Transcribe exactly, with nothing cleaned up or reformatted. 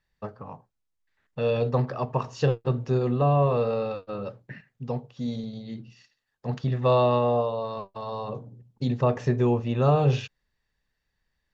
D'accord. Euh, donc à partir de là, euh, donc il, donc il va, il va accéder au village.